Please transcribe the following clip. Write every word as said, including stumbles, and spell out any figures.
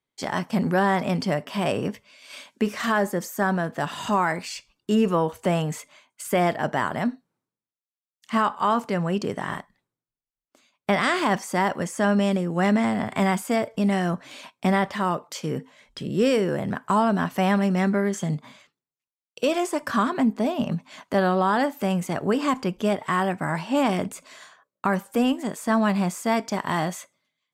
can run into a cave because of some of the harsh, evil things said about him. How often we do that. And I have sat with so many women, and I sit, you know, and I talk to, to you and my, all of my family members, and it is a common theme that a lot of things that we have to get out of our heads are things that someone has said to us